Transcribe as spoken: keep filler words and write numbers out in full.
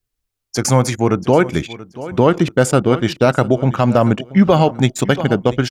sechsundneunzig wurde deutlich, deutlich besser, deutlich stärker. Bochum kam damit überhaupt nicht zurecht mit der Doppel